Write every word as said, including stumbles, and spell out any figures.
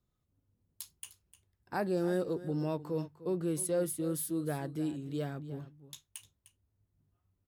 A ga-enwe okpomọkụ, ogo Celsius ga-adị iri abụọ.